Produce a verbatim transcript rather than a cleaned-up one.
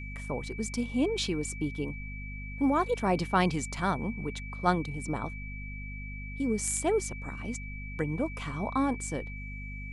thought it was to him she was speaking, and while he tried to find his tongue, which clung to his mouth, he was so surprised, Brindle Cow answered.